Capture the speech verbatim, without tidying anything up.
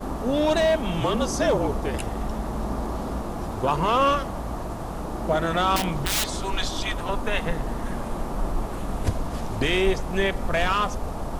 पूरे मन से होते हैं, वहां परिणाम भी सुनिश्चित होते हैं। देश ने प्रयास